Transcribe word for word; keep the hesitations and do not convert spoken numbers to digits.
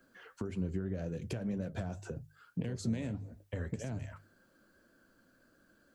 version of your guy that got me in that path to Eric's the man. Eric is yeah. the man.